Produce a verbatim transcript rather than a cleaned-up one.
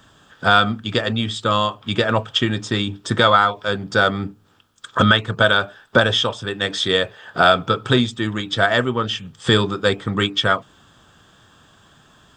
Um, you get a new start. You get an opportunity to go out and um, and make a better better shot of it next year. Um, but please do reach out. Everyone should feel that they can reach out.